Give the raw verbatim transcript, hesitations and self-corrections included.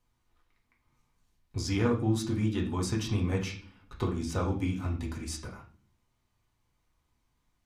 Z jeho úst vyjde dvojsečný meč, ktorý zahubí Antikrista.